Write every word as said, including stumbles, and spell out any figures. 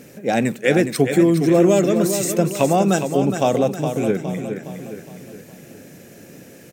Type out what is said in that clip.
Yani evet yani, çok evet, iyi oyuncular vardı ama sistem tamamen onu parlatmak üzerine.